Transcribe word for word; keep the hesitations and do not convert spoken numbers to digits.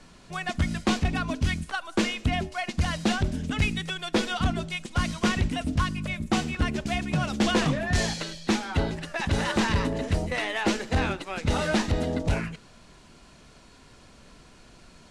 When I bring the funk, I got more tricks up my sleeve than Freddy got done. No need to do no doodle or no kicks like a rider, cause I can get funky like a baby on a bus. Yeah, yeah that, was, that was funky. All right.